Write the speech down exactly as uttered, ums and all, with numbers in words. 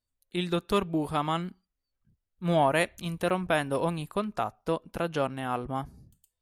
Il dottor Buchanan muore interrompendo ogni contatto tra John e Alma.